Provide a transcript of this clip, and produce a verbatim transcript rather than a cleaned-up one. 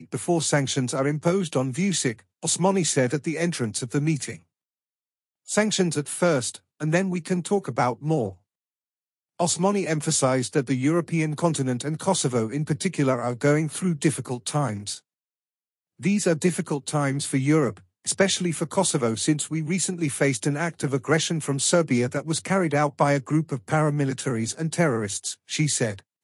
before sanctions are imposed on Vučić, Osmani said at the entrance of the meeting. Sanctions at first, and then we can talk about more. Osmani emphasized that the European continent and Kosovo in particular are going through difficult times. These are difficult times for Europe, especially for Kosovo, since we recently faced an act of aggression from Serbia that was carried out by a group of paramilitaries and terrorists, she said.